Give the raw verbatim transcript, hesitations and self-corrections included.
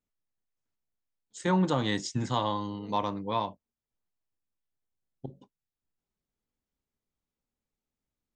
수영장의 진상 말하는 거야. 어,